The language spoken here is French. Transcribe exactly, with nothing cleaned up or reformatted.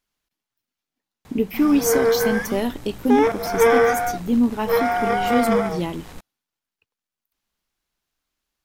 Le Pew Research Center est connu pour ses statistiques démographiques religieuses mondiales.